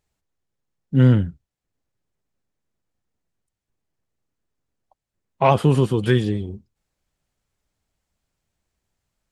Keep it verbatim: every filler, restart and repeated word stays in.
うん。あ、そうそうそう、ぜひぜひ。